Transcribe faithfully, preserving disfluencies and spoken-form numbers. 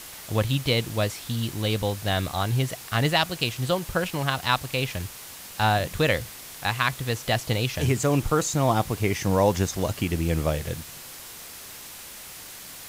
What he did was he labeled them on his on his application, his own personal ha- application, uh, Twitter, a hacktivist destination. His own personal application. We're all just lucky to be invited.